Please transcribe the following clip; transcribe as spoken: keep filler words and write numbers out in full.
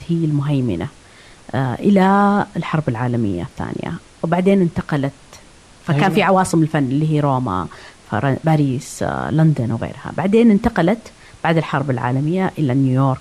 هي المهيمنة إلى الحرب العالمية الثانية، وبعدين انتقلت، فكان أيوة. في عواصم الفن اللي هي روما، باريس، لندن وغيرها. بعدين انتقلت بعد الحرب العالمية إلى نيويورك